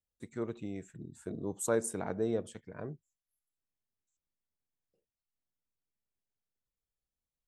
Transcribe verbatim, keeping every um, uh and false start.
سكيورتي في ال في الويب سايتس العادية بشكل عام.